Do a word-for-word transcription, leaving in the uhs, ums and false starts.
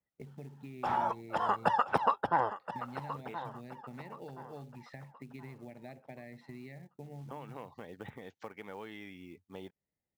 ¿Es porque mañana no vas a poder comer o, o quizás te quieres guardar para ese día? ¿Cómo, No, cómo es no, eso? es es porque me voy me